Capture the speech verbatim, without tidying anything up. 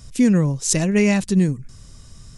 Funeral, Saturday afternoon.